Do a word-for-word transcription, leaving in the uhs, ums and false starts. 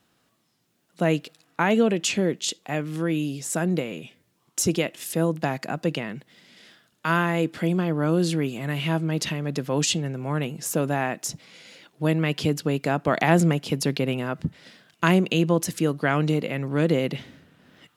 Like, I go to church every Sunday to get filled back up again. I pray my rosary and I have my time of devotion in the morning so that when my kids wake up or as my kids are getting up, I'm able to feel grounded and rooted